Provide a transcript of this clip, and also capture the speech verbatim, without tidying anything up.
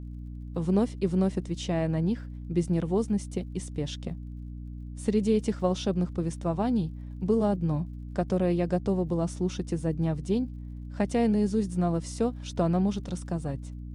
вновь и вновь отвечая на них без нервозности и спешки. Среди этих волшебных повествований было одно, которое я готова была слушать изо дня в день, хотя и наизусть знала все, что она может рассказать.